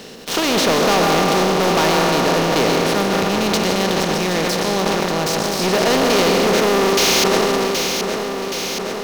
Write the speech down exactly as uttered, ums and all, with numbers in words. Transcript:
对手到年终都满有你的恩典。From the beginning to the end of the year, it's full of your blessings. 你的恩典就是